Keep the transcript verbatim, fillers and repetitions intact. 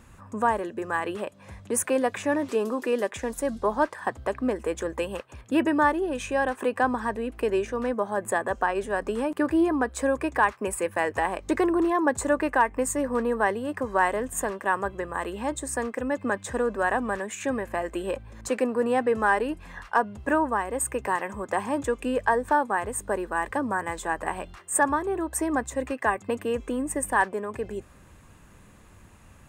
Viral बीमारी है जिसके लक्षण डेंगू के लक्षण से बहुत हद तक मिलते जुलते हैं। ये बीमारी एशिया और अफ्रीका महाद्वीप के देशों में बहुत ज्यादा पाई जाती है क्योंकि ये मच्छरों के काटने से फैलता है। चिकनगुनिया मच्छरों के काटने से होने वाली एक वायरल संक्रामक बीमारी है जो संक्रमित मच्छरों द्वारा मनुष्यों में फैलती है। चिकनगुनिया बीमारी अब्रो वायरस के कारण होता है जो कि अल्फा वायरस परिवार का माना जाता है। सामान्य रूप से मच्छर के काटने के तीन से सात दिनों के भीतर